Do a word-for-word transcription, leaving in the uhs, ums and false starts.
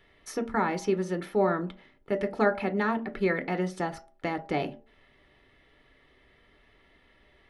surprise, he was informed that the clerk had not appeared at his desk that day.